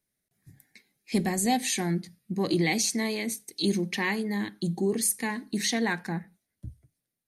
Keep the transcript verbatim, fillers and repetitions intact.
"Chyba zewsząd, bo i leśna jest, i ruczajna, i górska, i wszelaka."